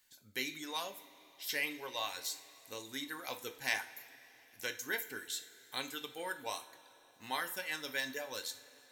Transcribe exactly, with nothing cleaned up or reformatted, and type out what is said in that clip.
Baby Love, Shangri-Las, The Leader of the Pack, The Drifters, Under the Boardwalk, Martha and the Vandellas,